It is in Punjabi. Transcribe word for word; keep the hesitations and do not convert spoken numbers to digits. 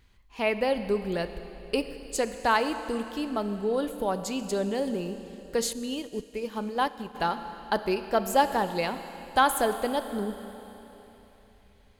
ਹੈਦਰ ਦੁਗਲਤ, ਇੱਕ ਚਗਟਾਈ ਤੁਰਕੀ ਮੰਗੋਲ ਫੌਜੀ ਜਨਰਲ ਨੇ ਕਸ਼ਮੀਰ ਉੱਤੇ ਹਮਲਾ ਕੀਤਾ ਅਤੇ ਕਬਜ਼ਾ ਕਰ ਲਿਆ, ਤਾਂ ਸਲਤਨਤ ਨੂੰ